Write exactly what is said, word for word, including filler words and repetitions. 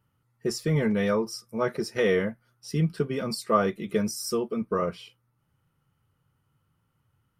His fingernails, like his hair, seemed to be on strike against soap and brush.